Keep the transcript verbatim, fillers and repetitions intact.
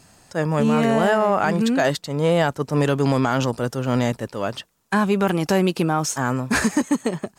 To je môj je, malý Leo, Anička mm-hmm. ešte nie a toto mi robil môj manžel, pretože on je aj tetovač. Á, výborne, to je Mickey Mouse. Áno.